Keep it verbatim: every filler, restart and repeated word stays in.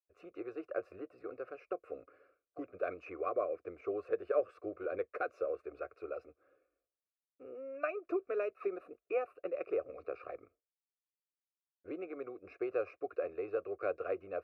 zieht ihr Gesicht, als litte sie unter Verstopfung. Gut, mit einem Chihuahua auf dem Schoß hätte ich auch Skrupel, eine Katze aus dem Sack zu lassen. Nein, tut mir leid, Sie müssen erst eine Erklärung unterschreiben. Wenige Minuten später spuckt ein Laserdrucker drei D I N A